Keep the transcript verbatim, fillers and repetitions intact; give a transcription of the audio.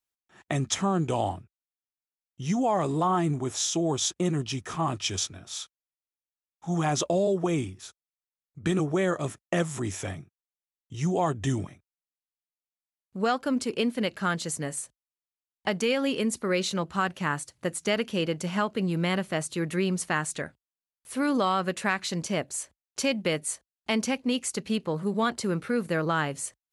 and turned on. You are aligned with Source Energy Consciousness, who has always been aware of everything you are doing. Welcome to Infinite Consciousness, a daily inspirational podcast that's dedicated to helping you manifest your dreams faster through law of attraction tips, tidbits, and techniques to people who want to improve their lives.